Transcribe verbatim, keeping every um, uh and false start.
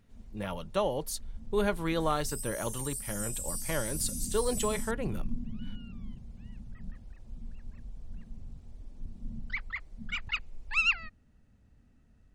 now adults, who have realized that their elderly parent or parents still enjoy hurting them.